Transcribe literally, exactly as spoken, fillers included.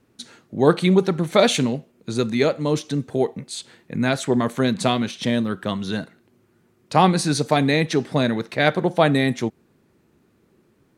working with a professional is of the utmost importance, and that's where my friend Thomas Chandler comes in. Thomas is a financial planner with Capital Financial